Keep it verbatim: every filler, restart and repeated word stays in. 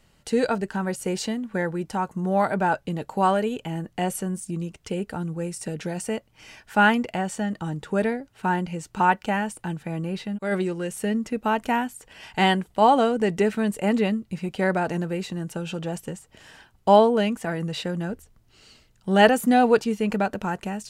two of the conversation, where we talk more about inequality and Esson's unique take on ways to address it. Find Esson on Twitter, find his podcast Unfair Nation wherever you listen to podcasts, and follow The Difference Engine if you care about innovation and social justice. All links are in the show notes. Let us know what you think about the podcast.